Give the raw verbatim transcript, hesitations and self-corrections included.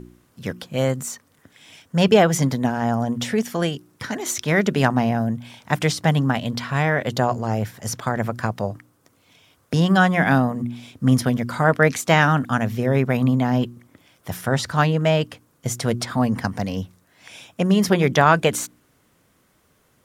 your kids. Maybe I was in denial and truthfully kind of scared to be on my own after spending my entire adult life as part of a couple. Being on your own means when your car breaks down on a very rainy night, the first call you make is to a towing company. It means when your dog gets